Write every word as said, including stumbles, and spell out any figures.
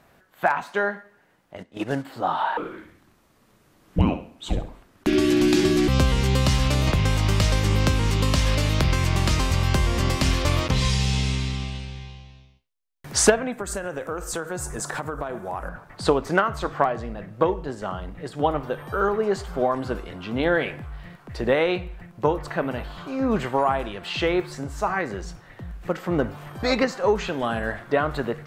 faster, and even fly. Well, sort of. seventy percent of the Earth's surface is covered by water, so it's not surprising that boat design is one of the earliest forms of engineering. Today, boats come in a huge variety of shapes and sizes, but from the biggest ocean liner down to the